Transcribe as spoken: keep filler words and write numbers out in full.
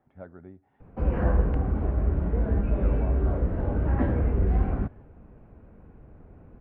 integrity.